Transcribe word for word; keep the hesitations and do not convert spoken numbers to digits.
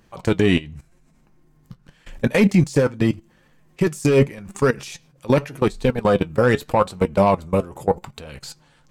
Tadine. In eighteen seventy, Hitzig and Fritsch electrically stimulated various parts of a dog's motor cortex.